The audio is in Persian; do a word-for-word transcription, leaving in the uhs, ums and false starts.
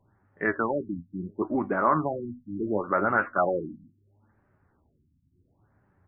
اعتقاد داشتیم که او در آن زمان زنده با بدنش قرار گرفت.